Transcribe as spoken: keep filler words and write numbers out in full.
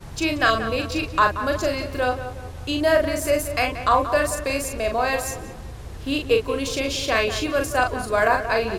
ची नामनेची आत्मचरित्र inner recess and outer space memoirs ही एकुणीशें शांयशीं वर्सा उजवाडाक आयली.